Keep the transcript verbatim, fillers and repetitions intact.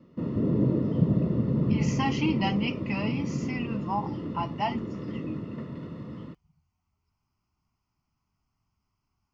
Il s'agit d'un écueil s'élevant à d'altitude.